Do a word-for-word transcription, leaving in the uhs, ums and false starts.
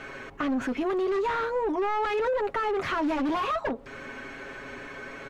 อ่านหนังสือพิมพ์วันนี้หรือยังรู้ไว้เรื่องมันกลายเป็นข่าวใหญ่ไปแล้ว